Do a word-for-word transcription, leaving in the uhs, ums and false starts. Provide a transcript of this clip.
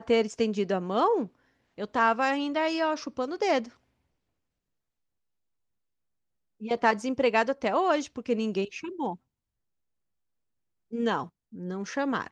ter estendido a mão, eu tava ainda aí, ó, chupando o dedo. Ia estar desempregado até hoje, porque ninguém chamou. Não, não chamaram.